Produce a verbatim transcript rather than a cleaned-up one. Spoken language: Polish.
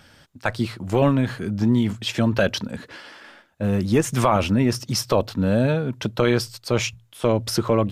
takich wolnych dni świątecznych jest ważny, jest istotny? Czy to jest coś, co psychologicznie